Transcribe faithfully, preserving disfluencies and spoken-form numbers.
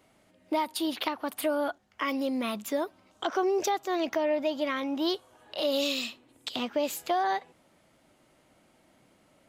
Da circa quattro anni e mezzo. Ho cominciato nel coro dei grandi, e che è questo,